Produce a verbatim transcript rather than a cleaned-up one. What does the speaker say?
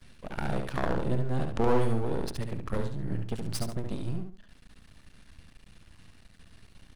I call in that boy who was taken prisoner and give him something to eat.